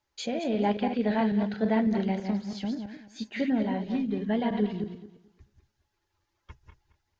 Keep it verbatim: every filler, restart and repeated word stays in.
est la cathédrale Notre-Dame de l'Assomption, située dans la ville de Valladolid.